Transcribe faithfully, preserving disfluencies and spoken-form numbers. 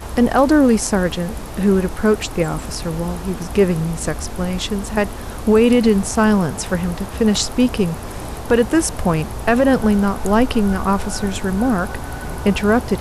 An elderly sergeant who had approached the officer while he was giving these explanations had waited in silence for him to finish speaking, but at this point, evidently not liking the officer's remark, interrupted